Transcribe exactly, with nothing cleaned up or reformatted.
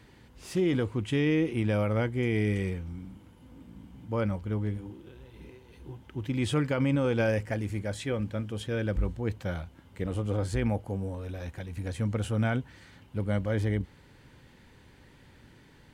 Sí, lo escuché y la verdad que, bueno, creo que utilizó el camino de la descalificación, tanto sea de la propuesta que nosotros hacemos como de la descalificación personal, lo que me parece que